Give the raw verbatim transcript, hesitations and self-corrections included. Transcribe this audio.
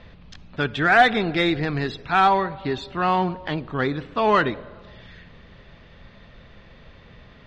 The dragon gave him his power, his throne, and great authority.